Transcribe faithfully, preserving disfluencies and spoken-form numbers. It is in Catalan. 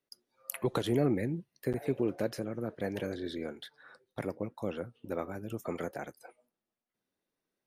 Ocasionalment té dificultats a l'hora de prendre decisions, per la qual cosa de vegades ho fa amb retard.